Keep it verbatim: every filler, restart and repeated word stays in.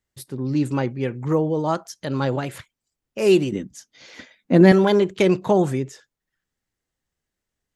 to leave my beard grow a lot, and my wife hated it. And then when it came COVID,